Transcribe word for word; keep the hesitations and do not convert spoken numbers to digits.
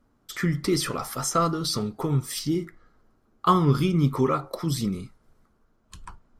Sculptés sur la façade sont confiés Henri-Nicolas Cousinet.